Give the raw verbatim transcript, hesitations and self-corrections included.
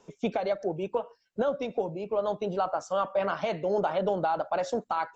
ficaria corbícula. Não tem corbícula, não tem dilatação, é uma perna redonda, arredondada, parece um taco.